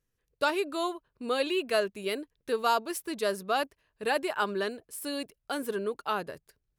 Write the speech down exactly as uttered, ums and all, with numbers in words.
تۄہہِ گوٚو مٲلی غلطین تہٕ وابستہٕ جذبٲتী ردعملن سۭتۍ أنزرُنُک عادت۔